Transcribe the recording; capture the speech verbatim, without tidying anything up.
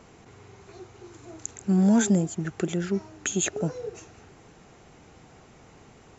можно я тебе полижу письку